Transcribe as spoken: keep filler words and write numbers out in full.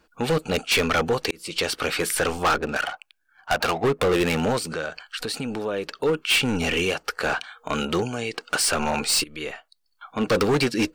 Вот над чем работает сейчас профессор Вагнер. А другой половиной мозга, что с ним бывает очень редко, он думает о самом себе. Он подводит итог